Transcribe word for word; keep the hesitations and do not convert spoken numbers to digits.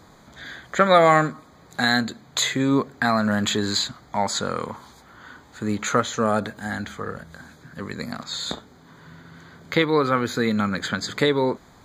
tremolo arm, and two Allen wrenches also for the truss rod and for everything else. Cable is obviously not an expensive cable.